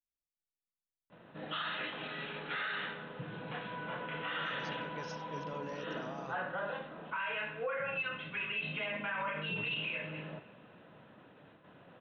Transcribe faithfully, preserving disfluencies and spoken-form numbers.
Siento que es el doble de trabajo. I am ordering you to release Jack Bauer immediately.